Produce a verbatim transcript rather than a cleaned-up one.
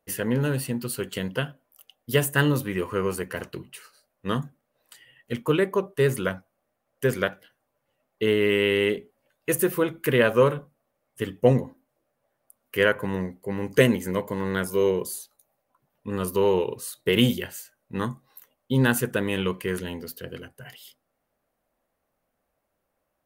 a mil novecientos ochenta ya están los videojuegos de cartuchos, ¿no? El Coleco Tesla, Tesla eh, este fue el creador del Pongo, que era como un, como un tenis, ¿no? Con unas dos, unas dos perillas, ¿no? Y nace también lo que es la industria del Atari.